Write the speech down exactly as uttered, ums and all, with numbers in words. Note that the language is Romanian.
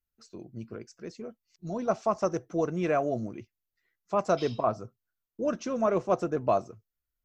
contextul microexpresiilor, mă uit la fața de pornire a omului, fața de bază. Orice om are o față de bază.